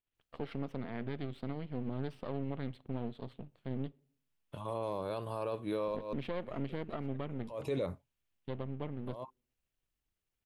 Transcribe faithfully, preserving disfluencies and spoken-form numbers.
تخش مثلا اعدادي وثانوي هما لسه اول مره يمسكوا ماوس اصلا، فاهمني؟ اه يا نهار ابيض. مش هيبقى مش هيبقى مبرمج، قاتله. مش هيبقى مبرمج بس. اه